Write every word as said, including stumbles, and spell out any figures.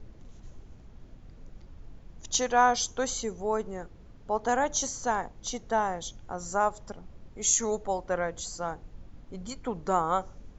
вчера что сегодня полтора часа читаешь а завтра еще полтора часа иди туда